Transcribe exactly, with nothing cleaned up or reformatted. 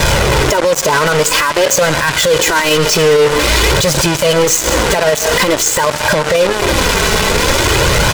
doubles down on this habit, so I'm actually trying to just do things that are kind of self-coping.